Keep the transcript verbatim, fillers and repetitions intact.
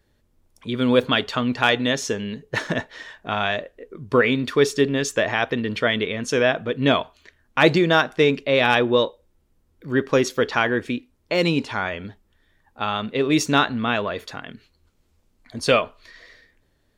even with my tongue-tiedness and uh, brain twistedness that happened in trying to answer that. But no, I do not think A I will replace photography anytime, um, at least not in my lifetime. And so